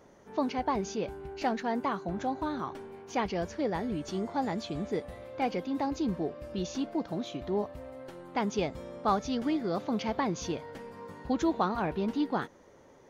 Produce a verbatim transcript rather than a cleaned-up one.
凤钗半谢，上穿大红妆花袄，下着翠蓝缕巾宽蓝裙子，带着叮当进步，比昔不同许多。但见宝髻巍峨，凤钗半谢，胡珠黄耳边低挂。